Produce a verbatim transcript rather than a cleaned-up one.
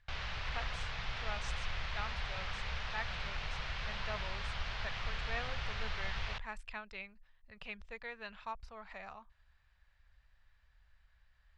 Cuts, thrusts, downstrokes, backstrokes, and doubles that Corchuelo delivered were past counting and came thicker than hops or hail.